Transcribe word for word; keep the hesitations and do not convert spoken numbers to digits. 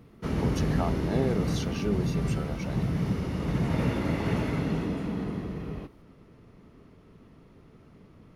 Oczy Hanny rozszerzyły się przerażeniem.